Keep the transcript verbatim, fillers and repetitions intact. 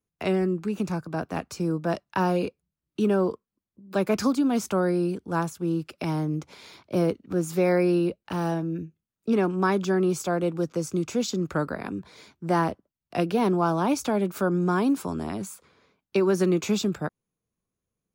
and we can talk about that too. But I, you know, like I told you my story last week, and it was very, um, you know, my journey started with this nutrition program that, again, while I started for mindfulness, it was a nutrition program.